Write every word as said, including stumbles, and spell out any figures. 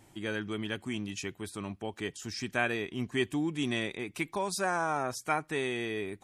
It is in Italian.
del duemilaquindici e questo non può che suscitare inquietudine. Che cosa state